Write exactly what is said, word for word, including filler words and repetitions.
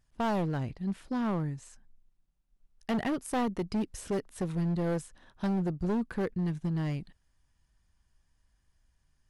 firelight and flowers. And outside the deep slits of windows hung the blue curtain of the night.